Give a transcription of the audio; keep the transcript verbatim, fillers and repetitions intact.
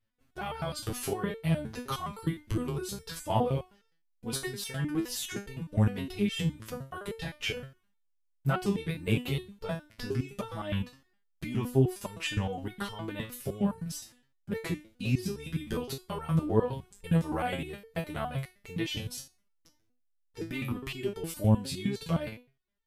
Bauhaus before it and the concrete brutalism to follow was concerned with stripping ornamentation from architecture. Not to leave it naked, but to leave behind beautiful, functional, recombinant forms that could easily be built around the world in a variety of economic conditions. The big repeatable forms used by